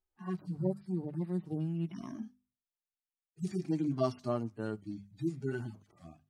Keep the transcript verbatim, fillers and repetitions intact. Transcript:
I can work through whatever's weighing you down. If you're thinking about starting therapy, do better help try.